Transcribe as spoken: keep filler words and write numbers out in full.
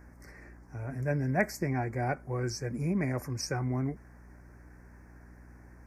Uh, and then the next thing I got was an email from someone